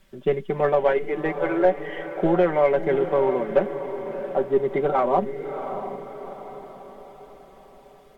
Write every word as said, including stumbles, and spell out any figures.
ജനിക്കുമ്പോഴുള്ള വൈകല്യങ്ങളുടെ കൂടെയുള്ള തെളിവുകളുണ്ട്. അത് ജനറ്റിക്കൽ ആവാം,